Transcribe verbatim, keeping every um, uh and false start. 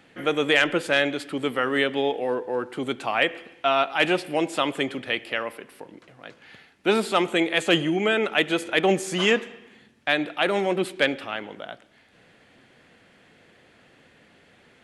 whether the ampersand is to the variable or, or to the type. Uh, I just want something to take care of it for me, right? This is something, as a human, I just, I don't see it, and I don't want to spend time on that.